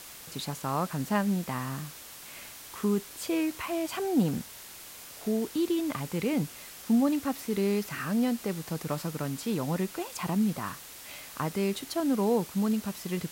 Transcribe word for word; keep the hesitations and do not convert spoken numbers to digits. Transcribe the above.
주셔서 감사합니다. 구칠팔삼 님, 고일인 아들은 굿모닝 팝스를 사 학년 때부터 들어서 그런지 영어를 꽤 잘합니다. 아들 추천으로 굿모닝 팝스를 듣고